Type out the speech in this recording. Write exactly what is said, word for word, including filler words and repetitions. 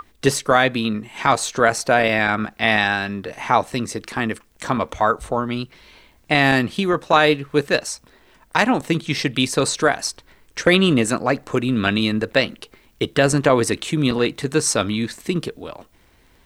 describing how stressed I am and how things had kind of come apart for me. And he replied with this: "I don't think you should be so stressed. Training isn't like putting money in the bank. It doesn't always accumulate to the sum you think it will."